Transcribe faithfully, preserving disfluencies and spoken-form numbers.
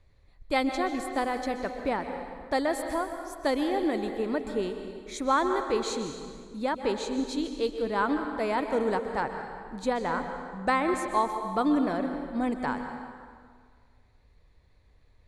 त्यांच्या विस्ताराच्या टप्प्यात तलस्थ स्तरीय नलिकेमध्ये श्वान्न पेशी या पेशींची एक रांग तयार करू लागतात, ज्याला बँड्स ऑफ बंगनर म्हणतात.